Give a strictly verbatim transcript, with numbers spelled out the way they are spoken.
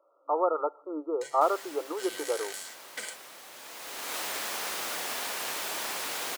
ಅವರ ಲಕ್ಷ್ಮಿಗೆ ಆರತಿಯನ್ನು ಎತ್ತಿದರು.